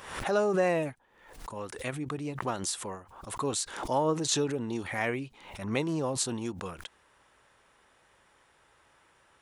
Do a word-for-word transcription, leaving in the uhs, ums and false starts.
"Hello there!" called everybody at once, for, of course, all the children knew Harry, and many also knew Bert.